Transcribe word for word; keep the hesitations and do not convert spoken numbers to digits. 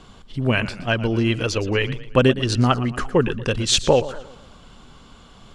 He went, I believe, as a Whig, but it is not recorded that he spoke.